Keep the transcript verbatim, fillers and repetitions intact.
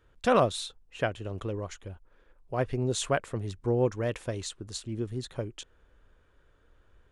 "Tell us," shouted Uncle Eroshka, wiping the sweat from his broad red face with the sleeve of his coat.